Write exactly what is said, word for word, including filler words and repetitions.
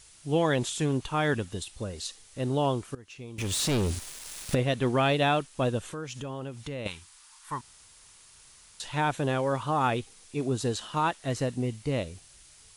Lawrence soon tired of this place and longed for a change of scene. They had to ride out by the first dawn of day. For half an hour high, it was as hot as at midday.